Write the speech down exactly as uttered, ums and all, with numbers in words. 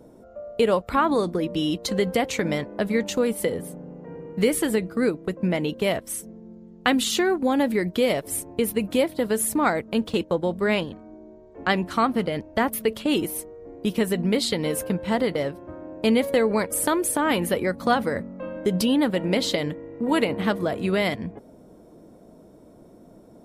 It'll probably be to the detriment of your choices. This is a group with many gifts. I'm sure one of your gifts is the gift of a smart and capable brain. I'm confident that's the case because admission is competitive, and if there weren't some signs that you're clever, the dean of admission wouldn't have let you in.